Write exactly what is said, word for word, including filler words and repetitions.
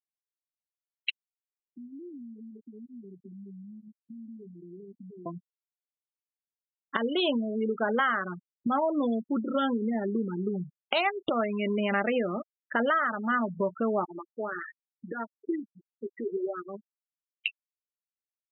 Alingo owilo kalara ma onongo pud rangine alum alum ento i nge nino aryo kalara man oboke woko makwar dok tye ocuko woko.